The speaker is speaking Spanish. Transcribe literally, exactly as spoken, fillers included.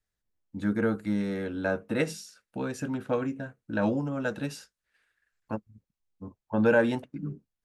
Yo creo que la tres puede ser mi favorita, la uno o la tres cuando, cuando era bien chico.